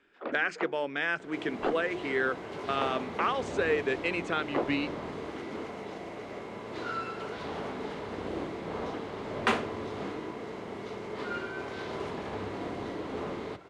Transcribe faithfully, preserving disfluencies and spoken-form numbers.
basketball math we can play here. Um, I'll say that anytime you beat